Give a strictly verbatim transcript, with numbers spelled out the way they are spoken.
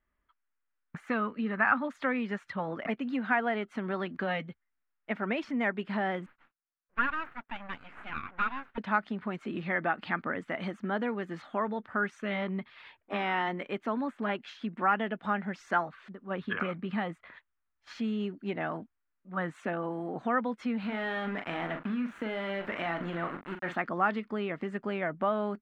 So, you know, that whole story you just told, I think you highlighted some really good information there, because that is the thing that you see. That is the talking points that you hear about Kemper, is that his mother was this horrible person, and it's almost like she brought it upon herself, what he yeah. did, because she, you know, was so horrible to him and abusive, and, you know, either psychologically or physically or both.